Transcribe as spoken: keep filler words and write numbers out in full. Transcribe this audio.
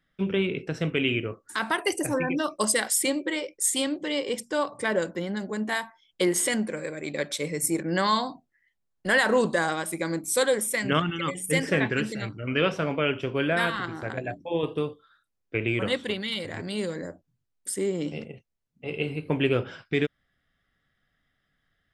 siempre estás en peligro. Aparte estás Así que hablando, o sea, siempre, siempre esto, claro, teniendo en cuenta el centro de Bariloche, es decir, no, no la ruta, básicamente, solo el centro. no, no, En el no, el centro la centro, el gente no. centro, donde vas a comprar el chocolate, te sacas la Claro, foto, poné peligroso. primera, amigo. la- Sí. Eh, es, es complicado. Pero